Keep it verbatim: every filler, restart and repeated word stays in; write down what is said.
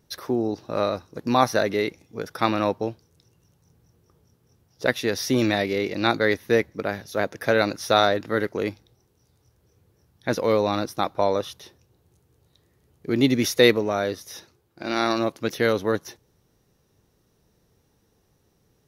It's cool, uh, like moss agate with common opal. It's actually a seam agate and not very thick, but I so I have to cut it on its side vertically. It has oil on it, it's not polished. It would need to be stabilized, and I don't know if the material is worth